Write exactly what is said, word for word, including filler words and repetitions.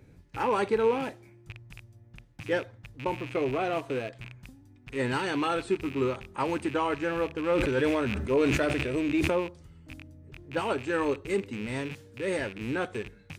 I like it a lot. Yep, bumper fell right off of that. And I am out of super glue. I went to Dollar General up the road because I didn't want to go in traffic to Home Depot. Dollar General empty, man. They have nothing.